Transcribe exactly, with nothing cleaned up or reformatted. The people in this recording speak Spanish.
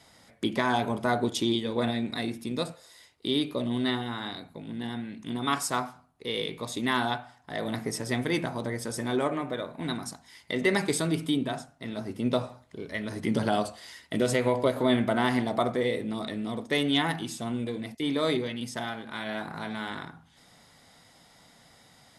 picada, cortada a cuchillo, bueno, hay, hay distintos, y con una, con una, una masa eh, cocinada. Hay algunas que se hacen fritas, otras que se hacen al horno, pero una masa. El tema es que son distintas en los distintos, en los distintos lados. Entonces vos podés comer empanadas en la parte no- norteña y son de un estilo, y venís a, a- a la,